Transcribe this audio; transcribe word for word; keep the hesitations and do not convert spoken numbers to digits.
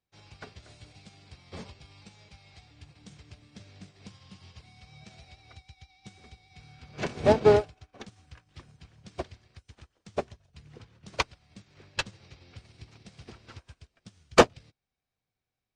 Monggo.